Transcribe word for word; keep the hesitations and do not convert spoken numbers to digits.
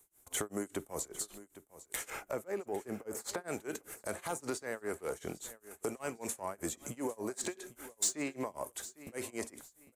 to remove deposits. Available in both standard and hazardous area versions, the nine one five is U L listed, C E marked, making it